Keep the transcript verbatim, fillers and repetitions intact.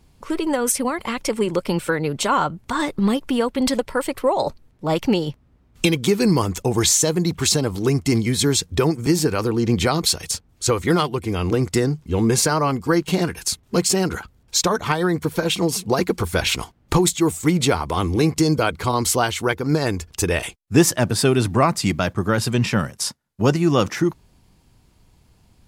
including those who aren't actively looking for a new job, but might be open to the perfect role, like me. In a given month, over seventy percent of LinkedIn users don't visit other leading job sites. So if you're not looking on LinkedIn, you'll miss out on great candidates, like Sandra. Start hiring professionals like a professional. Post your free job on linkedin.com slash recommend today. This episode is brought to you by Progressive Insurance. Whether you love true...